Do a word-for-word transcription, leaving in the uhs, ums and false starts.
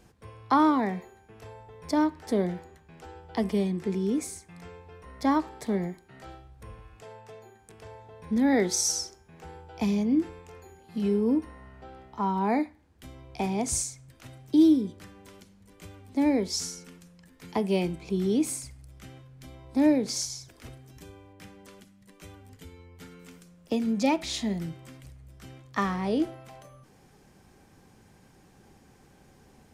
R. Doctor. Again, please. Doctor. Nurse. N. U. R. S. E. Nurse. Again, please. Nurse. Injection. I.